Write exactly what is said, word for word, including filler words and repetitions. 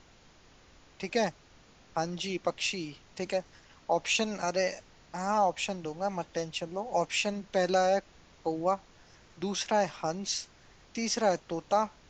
ठीक है। हाँ जी, पक्षी। ठीक है। ऑप्शन, अरे हाँ ऑप्शन दूंगा, मत टेंशन लो। ऑप्शन पहला है कौवा, दूसरा है हंस, तीसरा है तोता,